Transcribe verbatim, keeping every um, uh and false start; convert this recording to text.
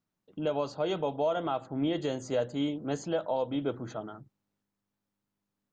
لباسهای با بار مفهومی جنسیتی مثل آبی بپوشانم